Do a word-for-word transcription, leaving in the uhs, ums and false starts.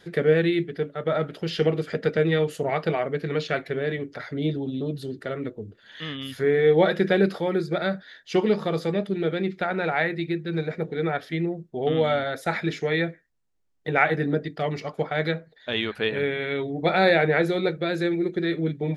الكباري بتبقى بقى بتخش برضه في حتة تانية، وسرعات العربيات اللي ماشية على الكباري والتحميل واللودز والكلام ده كله. امم. في وقت تالت خالص بقى شغل الخرسانات والمباني بتاعنا العادي جدا اللي احنا كلنا عارفينه، امم. وهو سهل شوية. العائد المادي بتاعه مش اقوى حاجة. ايوه فاهم. آه، وبقى يعني عايز اقول لك بقى زي ما بيقولوا كده إيه،